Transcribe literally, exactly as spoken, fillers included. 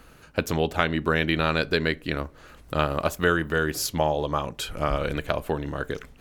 had some old-timey branding on it. They make, you know, uh, a very, very small amount uh, in the California market.